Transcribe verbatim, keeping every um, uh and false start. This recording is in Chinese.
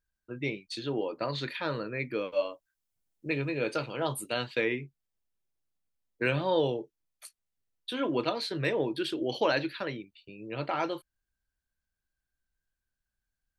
的电影，其实我当时看了那个那个那个叫什么《让子弹飞》，然后就是我当时没有，就是我后来去看了影评，然后大家都